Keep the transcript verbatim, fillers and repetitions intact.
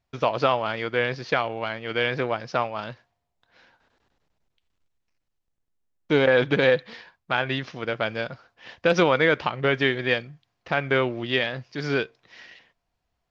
是早上玩，有的人是下午玩，有的人是晚上玩。对对，蛮离谱的，反正。但是我那个堂哥就有点贪得无厌，就是